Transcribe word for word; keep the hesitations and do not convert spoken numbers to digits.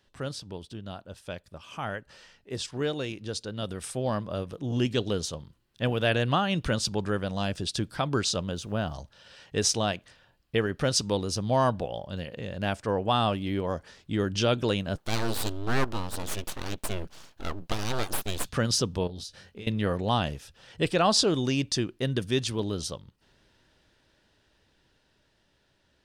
principles do not affect the heart. It's really just another form of legalism. And with that in mind, principle-driven life is too cumbersome as well. It's like every principle is a marble, and, and after a while, you are you're juggling a thousand marbles as you try to uh, balance these principles in your life. It can also lead to individualism.